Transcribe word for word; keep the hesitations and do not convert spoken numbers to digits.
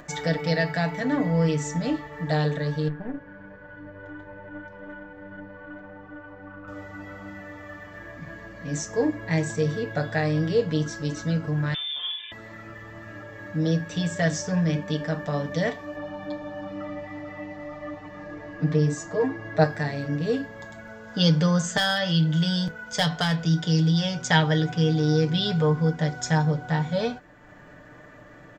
करके रखा था ना, वो इसमें डाल रही हूँ। इसको ऐसे ही पकाएंगे, बीच बीच में घुमा। मेथी, सरसों मेथी का पाउडर, बेस को पकाएंगे। ये डोसा, इडली, चपाती के लिए, चावल के लिए भी बहुत अच्छा होता है।